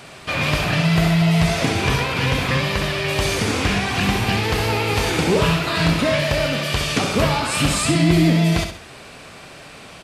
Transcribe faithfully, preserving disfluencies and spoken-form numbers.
Across the sea.